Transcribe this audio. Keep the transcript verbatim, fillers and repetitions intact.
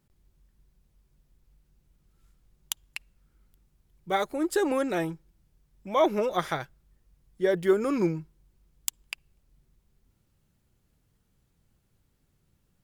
Baako nkyɛmu nan, mmɔho ɔha, yɛ aduonu num.